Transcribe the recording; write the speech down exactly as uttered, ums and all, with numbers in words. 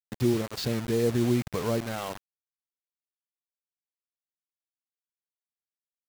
do it on the same day every week, but right now